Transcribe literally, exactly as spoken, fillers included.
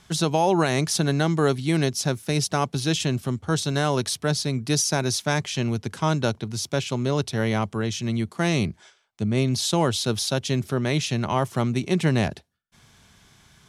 of all ranks and a number of units have faced opposition from personnel expressing dissatisfaction with the conduct of the special military operation in Ukraine. The main source of such information are from the Internet.